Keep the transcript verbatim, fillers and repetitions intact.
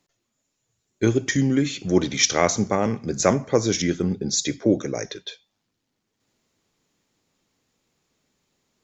Irrtümlich wurde die Straßenbahn mitsamt Passagieren ins Depot geleitet.